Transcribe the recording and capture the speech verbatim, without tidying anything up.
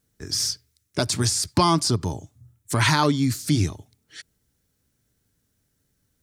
is that's responsible for how you feel.